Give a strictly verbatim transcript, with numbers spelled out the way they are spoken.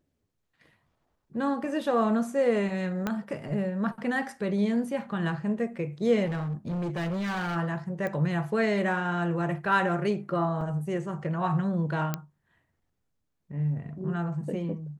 No, qué sé yo, no sé, más que, eh, más que nada experiencias con la gente que quiero. Invitaría a la gente a comer afuera, lugares caros, ricos, así, esos que no vas nunca. Eh, una cosa así.